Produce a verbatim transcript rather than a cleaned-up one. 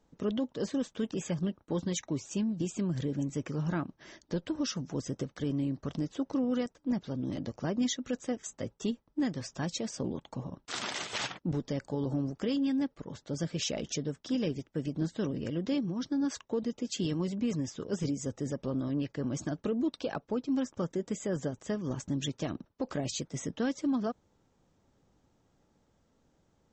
продукт зростуть і сягнуть позначку сім-вісім гривень за кілограм. До того ж, ввозити в країну імпортний цукор уряд не планує. Докладніше про це в статті «Недостача солодкого». Бути екологом в Україні непросто. Захищаючи довкілля і відповідно здоров'я людей, можна нашкодити чиємусь бізнесу, зрізати заплановані кимось надприбутки, а потім розплатитися за це власним життям. Покращити ситуацію могла